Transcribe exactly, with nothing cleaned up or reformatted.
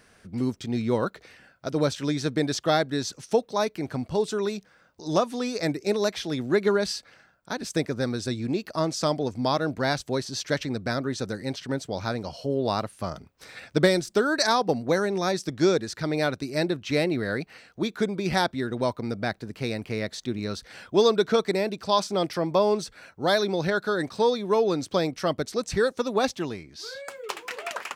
moved to New York. Uh, the Westerlys have been described as folk-like and composerly, lovely and intellectually rigorous. I just think of them as a unique ensemble of modern brass voices stretching the boundaries of their instruments while having a whole lot of fun. The band's third album, Wherein Lies the Good, is coming out at the end of January. We couldn't be happier to welcome them back to the K N K X studios. Willem de Kock and Andy Clausen on trombones, Riley Mulherker and Chloe Rowlands playing trumpets. Let's hear it for the Westerlys.